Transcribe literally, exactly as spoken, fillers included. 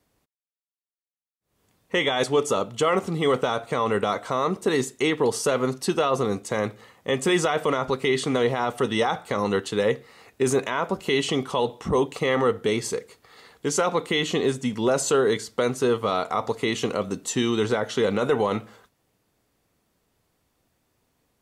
Hey guys, what's up? Jonathan here with app calendar dot com. Today's April seventh, two thousand ten, and today's iPhone application that we have for the app calendar today is an application called Pro Camera Basic. This application is the lesser expensive uh, application of the two. There's actually another one